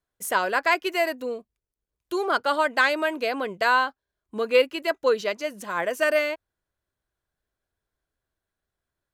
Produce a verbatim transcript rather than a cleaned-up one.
चावला काय कितें रे तूं? तूं म्हाका हो डायमंड घे म्हणटा? म्हगेर कितें पयशांचें झाड आसा रे?